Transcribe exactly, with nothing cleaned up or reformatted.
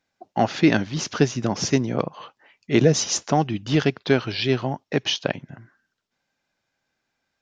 en fait un vice-président senior et l'assistant du directeur-gérant Epstein.